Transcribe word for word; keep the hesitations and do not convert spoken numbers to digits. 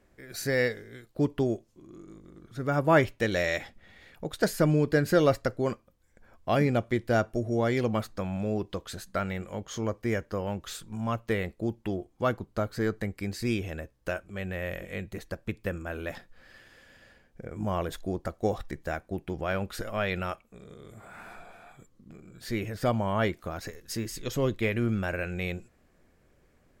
se kutu, se vähän vaihtelee. Onko tässä muuten sellaista, kun aina pitää puhua ilmastonmuutoksesta, niin onko sulla tietoa, onko mateen kutu, vaikuttaako se jotenkin siihen, että menee entistä pitemmälle maaliskuuta kohti tämä kutu, vai onko se aina siihen samaan aikaan? Se, siis jos oikein ymmärrän, niin